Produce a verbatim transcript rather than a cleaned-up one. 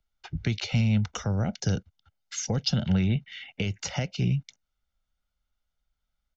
became corrupted. Fortunately, a techie